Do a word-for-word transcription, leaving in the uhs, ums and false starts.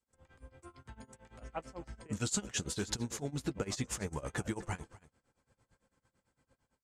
The section system forms the basic framework of your practice.